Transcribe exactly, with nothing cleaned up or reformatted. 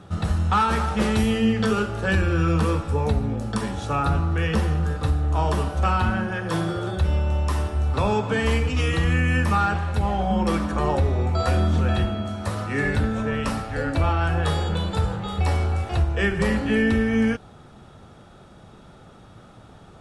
I keep the telephone beside me all the time, hoping you might want to call and say you changed your mind. If you do